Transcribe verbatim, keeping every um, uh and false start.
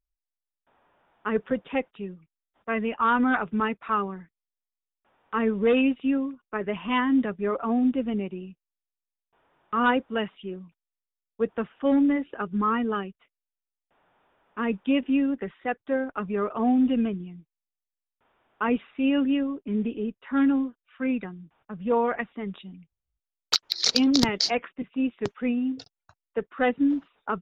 I protect you by the armor of my power. I raise you by the hand of your own divinity. I bless you with the fullness of my light. I give you the scepter of your own dominion. I seal you in the eternal freedom of your ascension. In that ecstasy supreme, the presence of